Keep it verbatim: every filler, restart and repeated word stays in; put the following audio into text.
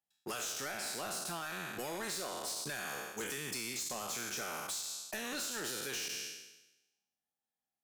Less stress, less time, more results. Now, with Indeed Sponsored Jobs. And listeners of this